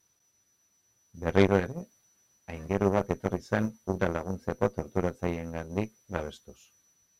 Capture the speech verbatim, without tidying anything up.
Berriro ere, aingeru bat etorri zen hura laguntzeko torturatzaileengandik babestuz.